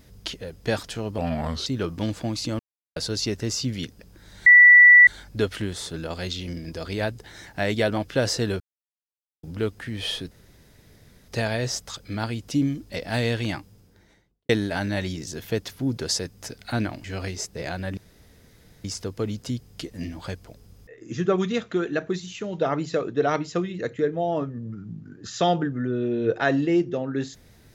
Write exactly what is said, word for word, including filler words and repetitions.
perturbant ainsi le bon fonctionnement de la société civile. De plus, le régime de Riyad a également placé le blocus terrestre, maritime et aérien. Quelle analyse faites-vous de cette annonce? Juriste et analyste politique nous répond. Je dois vous dire que la position de l'Arabie Saoudite actuellement semble aller dans le